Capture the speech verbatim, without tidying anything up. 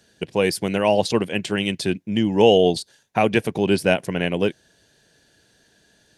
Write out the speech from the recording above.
to place when they're all sort of entering into new roles. How difficult is that from an analytic?